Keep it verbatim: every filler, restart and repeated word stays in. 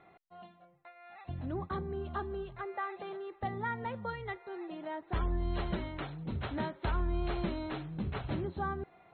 నువ్వు అమ్మి అమ్మి అంటాంటే నీ పెళ్ళాన్నైపోయినట్టుందిరా సామి నా సామి స్వామి